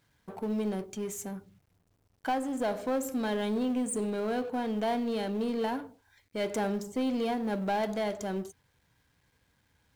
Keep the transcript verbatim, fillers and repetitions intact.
kumi na tisa. Kazi za Faust mara nyingi zimewekwa ndani ya mila ya tamthilia na baada ya tamthilia.